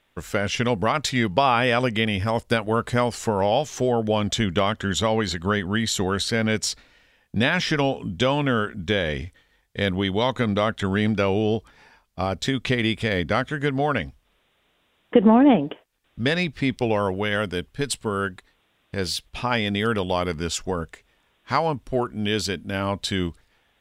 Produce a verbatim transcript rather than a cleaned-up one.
Professional, brought to you by Allegheny Health Network, Health for All. four one two Doctors, always a great resource, and it's National Donor Day, and we welcome Doctor Reem Daoul uh, to K D K. Doctor, good morning. Good morning. Many people are aware that Pittsburgh has pioneered a lot of this work. How important is it now to